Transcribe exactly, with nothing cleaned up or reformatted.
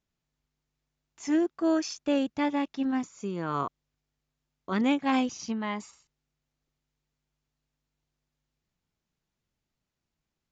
通行していただきますようお願いします。